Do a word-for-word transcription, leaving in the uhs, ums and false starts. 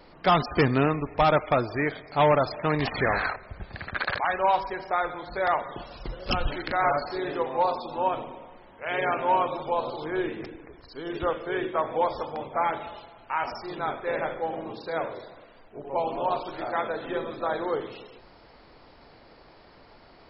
Carlos Fernando, para fazer a oração inicial. Pai nosso que estais no céu, santificado seja o vosso nome. Venha a nós o vosso reino. Seja feita a vossa vontade, assim na terra como nos céus. O pão nosso de cada dia nos dai hoje.